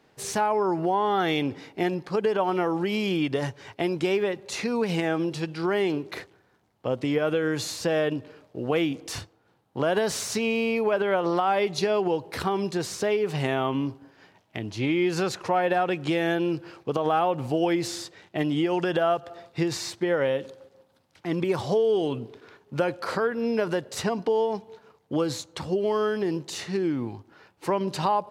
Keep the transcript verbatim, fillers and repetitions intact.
sour wine and put it on a reed and gave it to him to drink. But the others said, "Wait, let us see whether Elijah will come to save him." And Jesus cried out again with a loud voice and yielded up his spirit. And behold, the curtain of the temple was torn in two from top